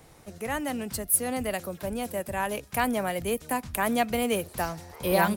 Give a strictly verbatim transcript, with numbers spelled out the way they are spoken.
Grande annunciazione della compagnia teatrale Cagna Maledetta, Cagna Benedetta. E ancora